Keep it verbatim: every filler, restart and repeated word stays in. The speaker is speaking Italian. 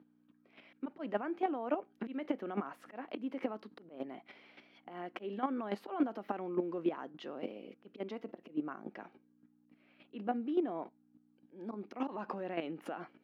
Ma poi davanti a loro vi mettete una maschera e dite che va tutto bene, eh, che il nonno è solo andato a fare un lungo viaggio e che piangete perché vi manca. Il bambino non trova coerenza,